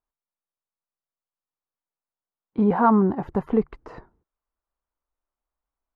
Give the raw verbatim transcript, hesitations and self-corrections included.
I hamn efter flykt.